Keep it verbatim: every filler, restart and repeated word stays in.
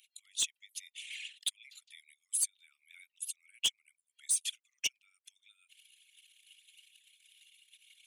koji će biti toliko divni gosti da vam ja jednostavno rečima ne mogu pisati, preporučam da pogledate.